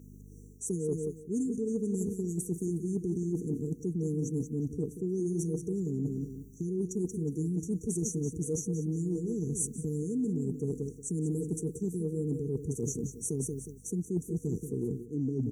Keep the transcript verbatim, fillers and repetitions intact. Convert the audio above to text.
So, we don't believe in that philosophy. We believe in active management when portfolios are down. How do we take from a guaranteed position, a position of no loss, buy in the market, so when the markets recover, we're in a better position. So, some food for thought for you.